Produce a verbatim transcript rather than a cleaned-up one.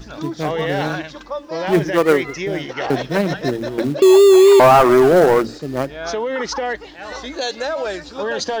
Oh yeah. Well, that was a great deal you got. Our rewards. So we're gonna start. See that that way. We're gonna start.